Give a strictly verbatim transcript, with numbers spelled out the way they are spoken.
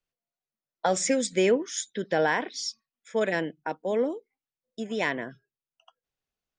Els seus déus tutelars foren Apol·lo i Diana.